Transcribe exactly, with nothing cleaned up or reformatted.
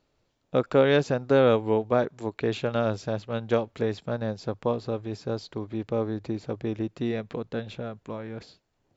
A career centre will provide vocational Assessment job placement and support services to people with disabilities and potential employers